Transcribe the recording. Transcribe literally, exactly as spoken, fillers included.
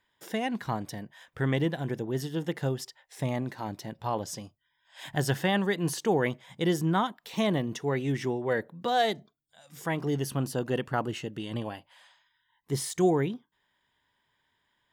Fan content permitted under the Wizards of the Coast fan content policy. As a fan-written story, it is not canon to our usual work, but frankly, this one's so good it probably should be anyway. This story